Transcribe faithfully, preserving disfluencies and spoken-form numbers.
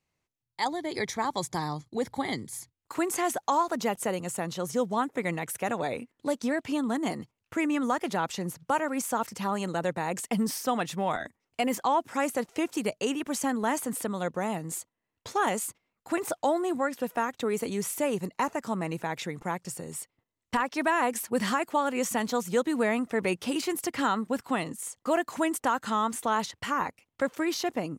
Elevate your travel style with Quince. Quince has all the jet-setting essentials you'll want for your next getaway, like European linen, premium luggage options, buttery soft Italian leather bags, and so much more. And is all priced at fifty to eighty percent less than similar brands. Plus, Quince only works with factories that use safe and ethical manufacturing practices. Pack your bags with high-quality essentials you'll be wearing for vacations to come with Quince. Go to quince.com slash pack for free shipping